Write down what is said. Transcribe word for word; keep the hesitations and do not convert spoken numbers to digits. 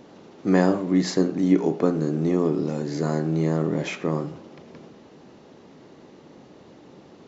Mel recently opened A New Lasagna Restaurant